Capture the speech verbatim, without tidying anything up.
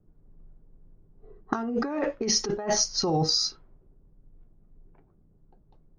Hunger is the best sauce.